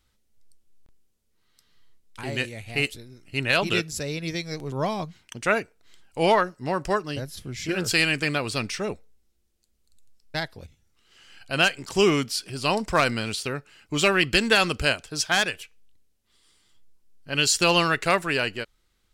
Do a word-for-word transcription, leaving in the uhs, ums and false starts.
I he, have he, to, he nailed he it. He didn't say anything that was wrong. That's right. Or, more importantly, that's for sure. He didn't say anything that was untrue. Exactly. And that includes his own prime minister, who's already been down the path, has had it, and is still in recovery, I guess.